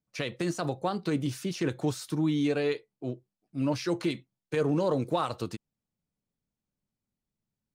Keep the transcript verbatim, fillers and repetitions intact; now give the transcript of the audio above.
cioè pensavo quanto è difficile costruire uno show che per un'ora e un quarto ti